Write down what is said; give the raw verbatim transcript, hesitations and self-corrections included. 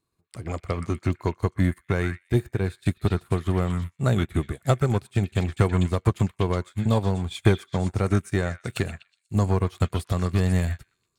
tak naprawdę tylko kopiuj wklej tych treści, które tworzyłem na YouTubie. A tym odcinkiem chciałbym zapoczątkować nową, świecką tradycję, takie noworoczne postanowienie.